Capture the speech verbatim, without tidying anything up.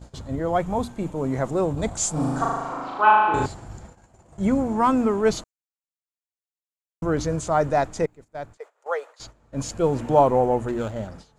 and you're like most people, you have little nicks and scratches, you run the risk of whatever is inside that tick if that tick breaks and spills blood all over your hands.